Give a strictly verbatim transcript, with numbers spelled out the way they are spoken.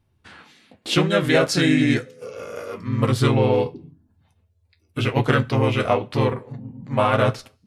Čo mňa viacej e, mrzelo, že okrem toho, že autor má rád